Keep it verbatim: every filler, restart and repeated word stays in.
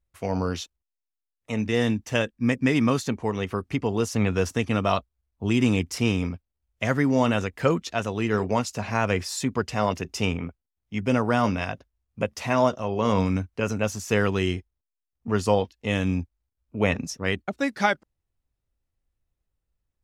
performers. And then to maybe most importantly for people listening to this, thinking about leading a team, everyone as a coach, as a leader wants to have a super talented team. You've been around that, but talent alone doesn't necessarily result in wins, right? I think high